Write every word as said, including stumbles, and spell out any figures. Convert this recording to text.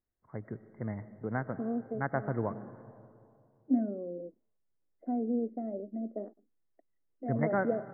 คอยจุดใช่ไหมดูน่าจะน่าจะสะดวกหนึ่งใช่พี่ใช่น่าจะหรือไม่ก็